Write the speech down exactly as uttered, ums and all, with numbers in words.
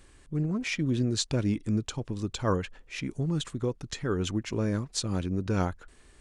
When once she was in the study in the top of the turret, she almost forgot the terrors which lay outside in the dark.